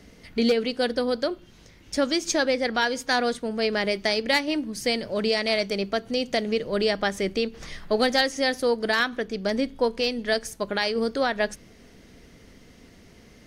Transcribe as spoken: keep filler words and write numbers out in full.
Delivery કરતો હતો। છવ્વીસ છ બે હજાર બાવીસના રોજ મુંબઈમાં રહેતા ઇબ્રાહીમ હુસેન ઓડિયાને અને તેની પત્ની તનવીર ઓડિયા પાસેથી ઓગણચાલીસ હજાર સો ગ્રામ પ્રતિબંધિત કોકેઇન ડ્રગ્સ પકડાયું હતું। આ ડ્રગ્સ